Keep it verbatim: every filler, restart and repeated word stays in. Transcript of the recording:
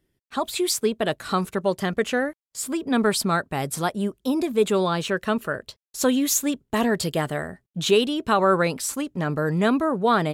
Helps you sleep at a comfortable temperature? Sleep Number smart beds let you individualize your comfort, so you sleep better together. J D Power ranks Sleep Number number one in